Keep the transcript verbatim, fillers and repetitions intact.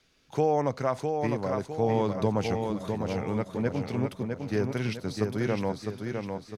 Ko ono kraft piva, ko domaća kuhinja. U nekom trenutku ti je tržište saturirano